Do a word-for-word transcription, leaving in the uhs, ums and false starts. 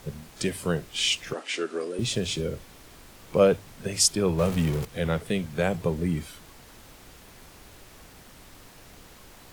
a different structured relationship, but they still love you. And I think that belief